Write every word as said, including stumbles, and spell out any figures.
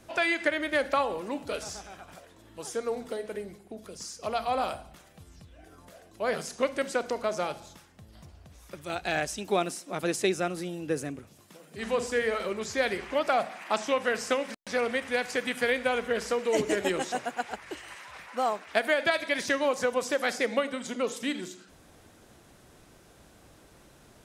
Volta aí, creme dental, Lucas. Você nunca entra em cucas. Olha, olha. Olha, quanto tempo vocês estão casados? É, cinco anos. Vai fazer seis anos em dezembro. E você, Luciele, conta a sua versão, que geralmente deve ser diferente da versão do Denilson. Bom. É verdade que ele chegou a dizer, você vai ser mãe de um dos meus filhos?